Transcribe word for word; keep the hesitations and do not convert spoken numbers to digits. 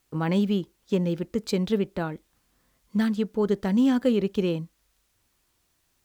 மனைவி என்னை விட்டுச் சென்று விட்டாள். நான் இப்போது தனியாக இருக்கிறேன்.